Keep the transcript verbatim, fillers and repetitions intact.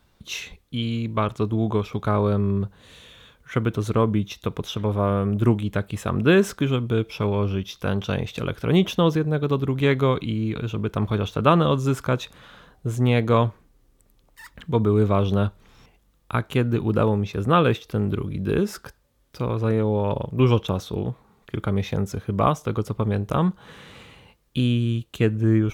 i bardzo długo szukałem, żeby to zrobić, to potrzebowałem drugi taki sam dysk, żeby przełożyć tę część elektroniczną z jednego do drugiego i żeby tam chociaż te dane odzyskać z niego, bo były ważne. A kiedy udało mi się znaleźć ten drugi dysk, to zajęło dużo czasu, kilka miesięcy chyba, z tego co pamiętam. I kiedy już